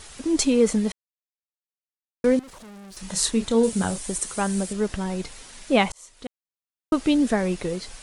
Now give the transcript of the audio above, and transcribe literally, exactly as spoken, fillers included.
hidden tears in the in the corners of the sweet old mouth as the grandmother replied, "Yes, Jack would have been very good.